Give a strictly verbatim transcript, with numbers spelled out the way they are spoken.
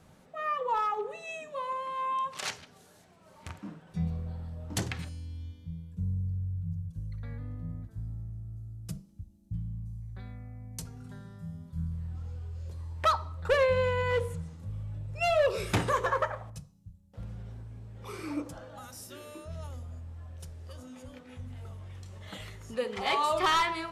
Wawa wiwa. Pop quiz. The next oh. time it